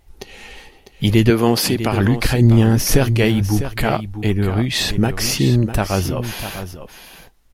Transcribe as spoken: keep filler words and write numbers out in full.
Il est devancé Il est par l'Ukrainien Sergueï Boubka et le Russe Maxime Tarasov.